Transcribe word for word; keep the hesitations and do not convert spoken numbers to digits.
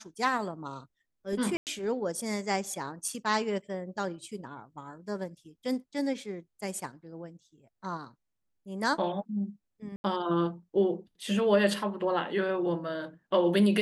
暑假了嘛，呃，确实我现在在想七八月份到底去哪儿玩的问题，真真的是在想这个问题啊。你呢？哦，嗯呃，我其实我也差不多啦，因为我们呃，我比你更